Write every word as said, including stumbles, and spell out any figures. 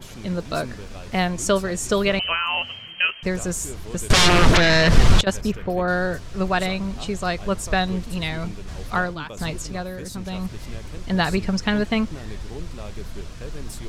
in the book, and Silver is still getting. There's this this thing where just before the wedding, she's like, "Let's spend, you know, our last nights together" or something, and that becomes kind of a thing.